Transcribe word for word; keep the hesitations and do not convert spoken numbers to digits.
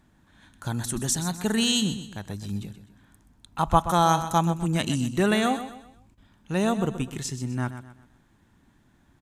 Karena sudah sangat kering, kata Ginger. Apakah kamu punya ide, Leo? Leo berpikir sejenak.